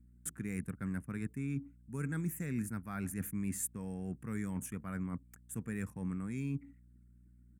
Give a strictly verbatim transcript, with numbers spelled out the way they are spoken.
creator καμιά φορά, γιατί μπορεί να μην θέλεις να βάλεις διαφημίσεις στο προϊόν σου, για παράδειγμα, στο περιεχόμενο, ή